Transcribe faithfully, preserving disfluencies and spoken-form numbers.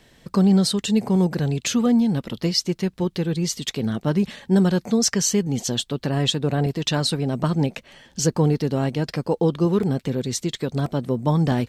Кон и насочени кон ограничување на протестите по терористички напади на маратонска седница што траеше до раните часови на Бадник. Законите доаѓаат како одговор на терористичкиот напад во Бондај,